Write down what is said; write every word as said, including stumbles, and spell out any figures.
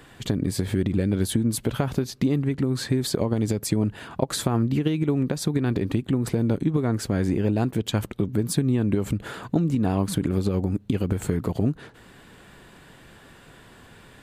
Verständnisse für die Länder des Südens betrachtet die Entwicklungshilfsorganisation Oxfam die Regelung, dass sogenannte Entwicklungsländer übergangsweise ihre Landwirtschaft subventionieren dürfen, um die Nahrungsmittelversorgung ihrer Bevölkerung